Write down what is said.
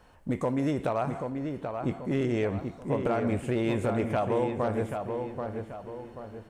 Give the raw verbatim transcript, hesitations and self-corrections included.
mi comidita, va? Mi comidita, va? Y, y, y comprar mi freezer, mi jabón, quase, jabón, quase, jabón, quase.